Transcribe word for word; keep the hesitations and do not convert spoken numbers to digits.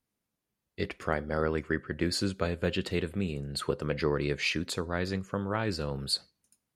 It primarily reproduces by vegetative means, with the majority of shoots arising from rhizomes.